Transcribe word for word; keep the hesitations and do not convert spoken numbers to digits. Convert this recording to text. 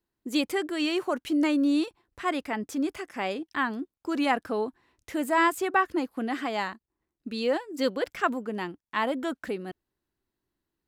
जेथो गैयै हरफिन्नायनि फारिखान्थिनि थाखाय आं कुरियारखौ थोजासे बाख्नायख'नो हाया। बेयो जोबोद खाबुगोनां आरो गोख्रैमोन।